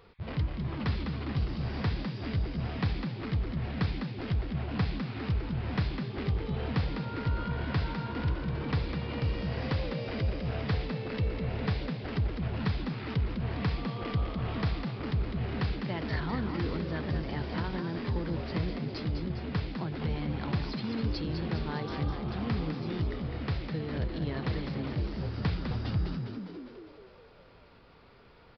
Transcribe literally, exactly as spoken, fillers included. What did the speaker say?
Vertrauen Sie unserem erfahrenen Produzententeam und wählen aus vielen Themenbereichen die Musik für Ihr Business.